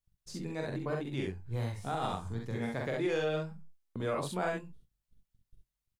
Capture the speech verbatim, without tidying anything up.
dengan adik-beradik dia. Yes, ha, betul. Dengan kakak dia, Amirah Osman,